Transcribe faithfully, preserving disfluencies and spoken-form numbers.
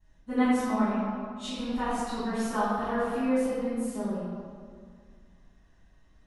The next morning, she confessed to herself that her fears had been silly.